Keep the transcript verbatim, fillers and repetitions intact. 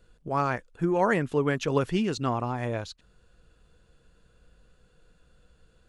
Why, who are influential if he is not, I asked.